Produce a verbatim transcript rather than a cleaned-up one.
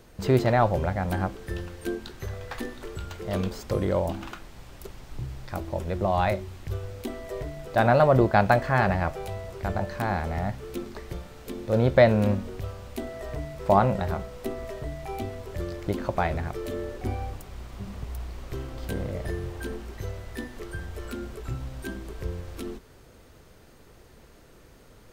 ชื่อ channel ผมแล้วกันนะครับ M Studio ครับผมเรียบร้อยจากนั้นเรามาดูการตั้งค่านะครับการตั้งค่านะตัวนี้เป็นฟอนต์นะครับคลิกเข้าไปนะครับโอเค